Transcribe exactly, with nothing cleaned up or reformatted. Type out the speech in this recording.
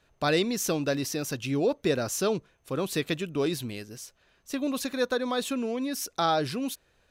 Para a emissão da licença de operação, foram cerca de dois meses. Segundo o secretário Márcio Nunes, a Junção